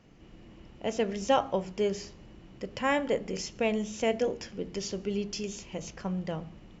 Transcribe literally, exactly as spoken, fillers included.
As a result of this, the time that they spend saddled with disabilities has come down